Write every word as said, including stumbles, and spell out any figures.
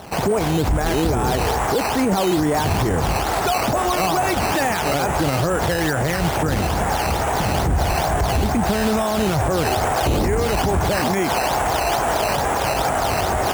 point in this match, guys. Let's see how he reacts here. The pulling oh, leg snap. That's going to hurt here, your hamstring. He can turn it on in a hurry. Beautiful technique.